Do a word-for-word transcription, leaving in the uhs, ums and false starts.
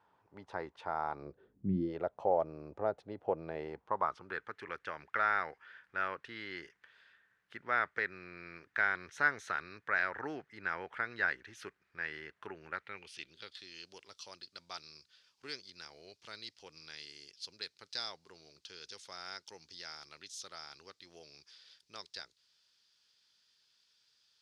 มีชัยชาญมีละครพระราชนิพนธ์ในพระบาทสมเด็จพระจุลจอมเกล้าแล้วที่คิดว่าเป็นการสร้างสรรค์แปรรูปอีเหนาครั้งใหญ่ที่สุดในกรุงรัตนโกสินทร์ก็คือบทละครดึกดำบรรพ์เรื่องอีเหนาพระนิพนธ์ในสมเด็จพระเจ้าบรมวงศ์เธอเจ้าฟ้ากรมพระยานริศรานุวัติวงศ์นอกจาก